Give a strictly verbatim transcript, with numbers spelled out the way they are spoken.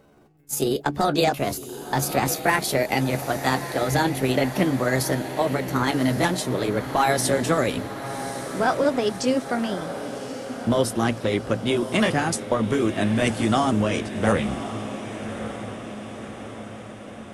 See a podiatrist. A stress fracture in your foot that goes untreated can worsen over time and eventually require surgery. What will they do for me? Most likely put you in a cast or boot and make you non-weight bearing.